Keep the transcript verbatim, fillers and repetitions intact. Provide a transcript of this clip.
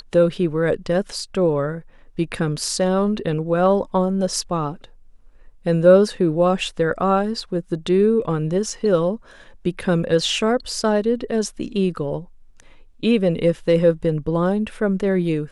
though he were at death's door, become sound and well on the spot. And those who wash their eyes with the dew on this hill become as sharp-sighted as the eagle, even if they have been blind from their youth.